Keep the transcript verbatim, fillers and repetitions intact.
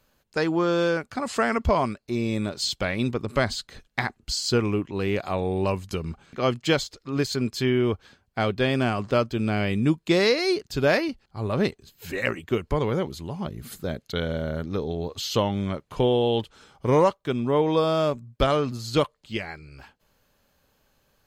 They were kind of frowned upon in Spain, but the Basque absolutely loved them. I've just listened to Audena Aldaldunae Nuke today. I love it. It's very good. By the way, that was live. That uh, little song called Rock and Roller Balzokian.